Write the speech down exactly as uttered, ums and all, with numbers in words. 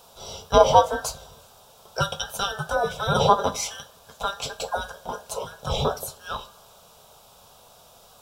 I haven't, like, at the end of the day, I haven't actually thanked you more than one time, the heart's real.